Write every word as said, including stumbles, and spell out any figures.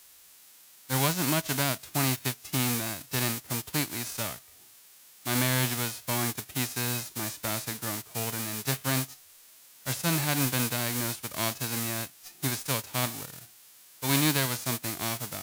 There wasn't much about twenty fifteen that didn't completely suck. My marriage was falling to pieces, my spouse had grown cold and indifferent, our son hadn't been diagnosed with autism yet, he was still a toddler, but we knew there was something off about